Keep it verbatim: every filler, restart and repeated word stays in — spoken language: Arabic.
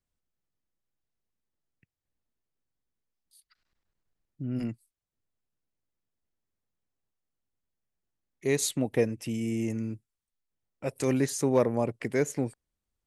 مم. اسمه كانتين. هتقول لي السوبر ماركت اسمه